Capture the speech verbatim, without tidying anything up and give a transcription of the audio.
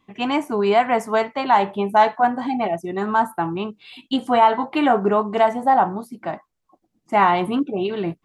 tiene su vida resuelta y la de quién sabe cuántas generaciones más también. Y fue algo que logró gracias a la música. O sea, es increíble.